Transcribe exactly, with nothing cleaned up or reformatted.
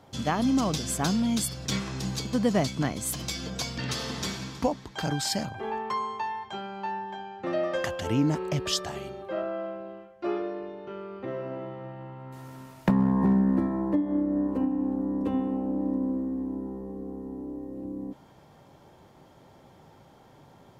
danima od osamnaest do devetnaest. Pop karusel. Katarina Epstein.